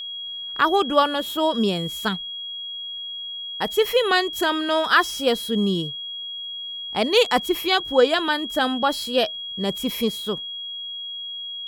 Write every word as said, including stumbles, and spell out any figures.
ahodoɔ no so mmiɛnsa. Atifi mantam no ahyeɛ so nie. Ɛne atifi apueeɛ mantam bɔhyeɛ n'atifi so.